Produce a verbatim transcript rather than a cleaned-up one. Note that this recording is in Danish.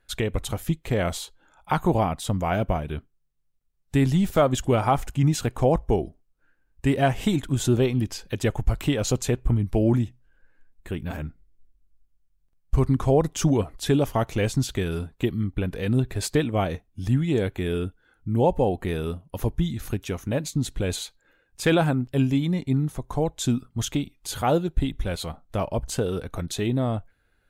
skaber trafikkaos, akkurat som vejarbejde. Det er lige før vi skulle have haft Guinness rekordbog. Det er helt usædvanligt, at jeg kunne parkere så tæt på min bolig, griner han. På den korte tur til og fra Classensgade gennem blandt andet Kastelvej, Livjægergade, Nordborggade og forbi Fridtjof Nansens Plads, tæller han alene inden for kort tid måske tredive p-pladser, der er optaget af containere,